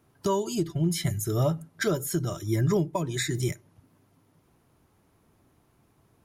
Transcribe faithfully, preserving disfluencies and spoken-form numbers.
都一同谴责这次的严重暴力事件。